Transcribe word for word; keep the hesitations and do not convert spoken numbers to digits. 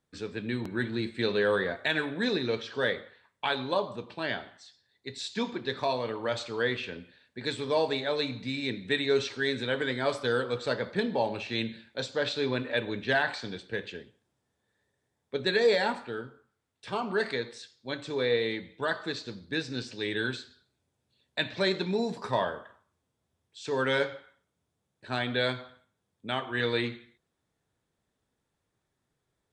of the new Wrigley Field area, and it really looks great. I love the plans. It's stupid to call it a restoration because with all the L E D and video screens and everything else there, it looks like a pinball machine, especially when Edwin Jackson is pitching. But the day after, Tom Ricketts went to a breakfast of business leaders and played the move card. Sorta, kinda, not really.